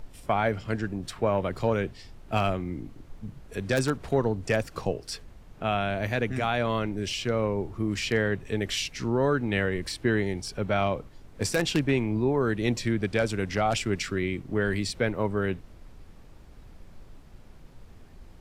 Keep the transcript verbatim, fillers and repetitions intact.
five hundred twelve. I called it um, a Desert Portal Death Cult. Uh, I had a mm. guy on the show who shared an extraordinary experience about essentially being lured into the desert of Joshua Tree, where he spent over a